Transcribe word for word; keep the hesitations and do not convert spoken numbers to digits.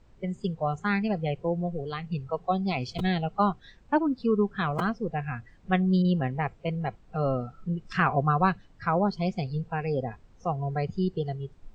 เป็นสิ่งก่อสร้างที่แบบใหญ่โตโมโหลานหินก็ก้อนใหญ่ใช่ไหมแล้วก็ถ้าคุณคิวดูข่าวล่าสุดอะค่ะมันมีเหมือนแบบเป็นแบบเอ่อข่าวออกมาว่าเขาอะใช้แสงอินฟราเรดอะส่องลงไปที่พีระมิด